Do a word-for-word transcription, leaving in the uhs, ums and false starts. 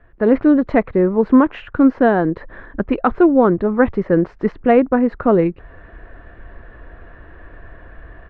The little detective was much concerned at the utter want of reticence displayed by his colleague.